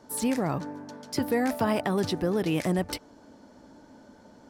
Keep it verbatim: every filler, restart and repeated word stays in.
zero. To verify eligibility and obtain